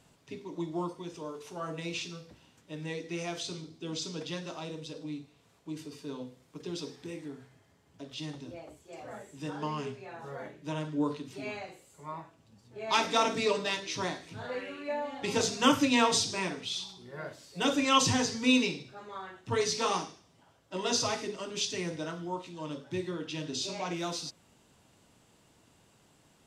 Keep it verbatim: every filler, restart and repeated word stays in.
people we work with or for our nation, and they, they have some, there are some agenda items that we, we fulfill, but there's a bigger agenda yes, yes. than mine right. that I'm working for. Yes. Come on. Yes. I've got to be on that track. Hallelujah. Because nothing else matters. Yes. Nothing else has meaning. Come on. Praise God. Unless I can understand that I'm working on a bigger agenda. Somebody yes. else's